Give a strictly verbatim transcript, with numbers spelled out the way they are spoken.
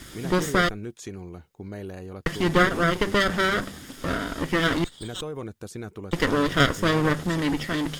Minä kirjoitan nyt sinulle, kun meille ei ole tullut. Minä toivon, että sinä tulet.